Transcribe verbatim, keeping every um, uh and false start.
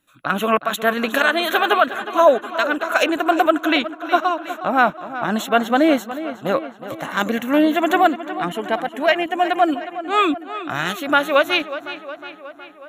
Langsung lepas dari lingkaran ini teman-teman. Wow, tangan kakak ini teman-teman keli. Ah, manis manis manis. Yuk kita ambil dulu ini teman-teman. Langsung dapat dua ini teman-teman. Hmm, masih masih masih.